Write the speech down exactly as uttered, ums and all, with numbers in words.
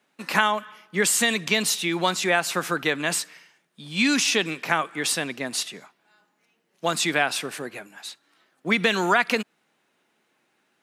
count your sin against you once you ask for forgiveness. You shouldn't count your sin against you once you've asked for forgiveness. We've been reconciled.